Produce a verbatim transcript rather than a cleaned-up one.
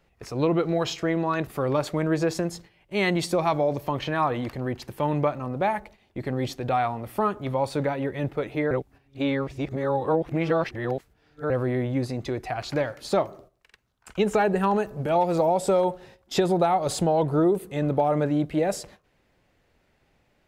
It's a little bit more streamlined for less wind resistance, and you still have all the functionality. You can reach the phone button on the back, you can reach the dial on the front, you've also got your input here, here, whatever you're using to attach there. So, inside the helmet, Bell has also chiseled out a small groove in the bottom of the E P S.